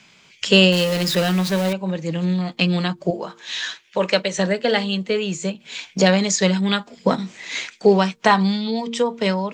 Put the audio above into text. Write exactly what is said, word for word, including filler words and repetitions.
que Venezuela no se vaya a convertir en una, en una Cuba. Porque a pesar de que la gente dice, ya Venezuela es una Cuba, Cuba está mucho peor